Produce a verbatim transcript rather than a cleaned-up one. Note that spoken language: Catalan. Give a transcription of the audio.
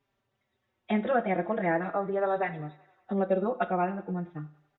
Entra la terra conreada el dia de les ànimes, amb la tardor acabada de començar.